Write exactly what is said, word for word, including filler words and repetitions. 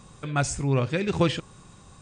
مسرورا خیلی خوش